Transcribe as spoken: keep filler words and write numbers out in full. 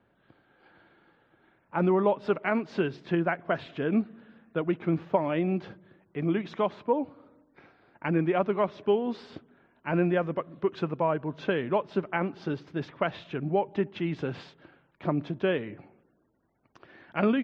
And there are lots of answers to that question that we can find in Luke's Gospel, and in the other Gospels, and in the other books of the Bible too. Lots of answers to this question: what did Jesus come to do? And Luke